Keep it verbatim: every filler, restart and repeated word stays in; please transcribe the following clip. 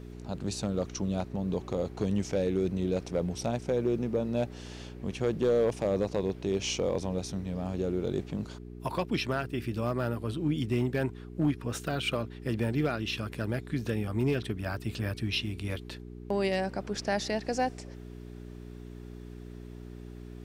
hát viszonylag csúnyát mondok, könnyű fejlődni, illetve muszáj fejlődni benne, úgyhogy a feladat adott, és azon leszünk nyilván, hogy előre lépjünk. A Kapus Mátéfi Dalmának az új idényben új posztársal, egyben riválissal kell megküzdeni a minél több játék lehetőségért. Új kapustárs érkezett,